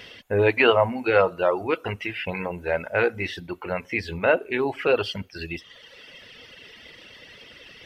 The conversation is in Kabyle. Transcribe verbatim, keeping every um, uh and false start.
Dagi dɣa mmugreɣ-d aɛewwiq n tifin n umdan ara d-isdukklen tizemmar i ufares n tezlit.